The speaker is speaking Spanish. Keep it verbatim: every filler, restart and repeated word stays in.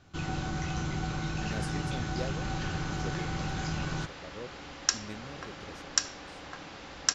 Nació en Santiago, Florida, conservador y menor de tres hermanos.